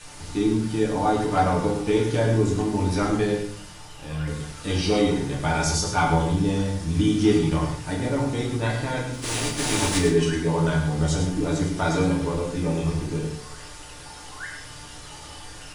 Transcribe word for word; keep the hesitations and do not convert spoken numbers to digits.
این که آقای تو قرارداد قید کردیم بازیکن ملزم به اجرای بوده بر اساس قوانین لیگ ایران. اگر اون قید نکردید که بهش بگه آقا نکن، مثلا از این فضای مقالات ایرانی که